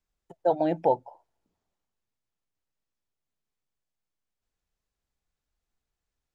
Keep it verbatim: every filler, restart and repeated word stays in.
Yo muy poco.